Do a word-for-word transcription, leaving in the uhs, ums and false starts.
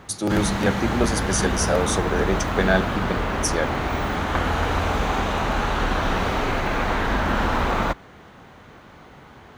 estudios y artículos especializados sobre derecho penal y penitenciario.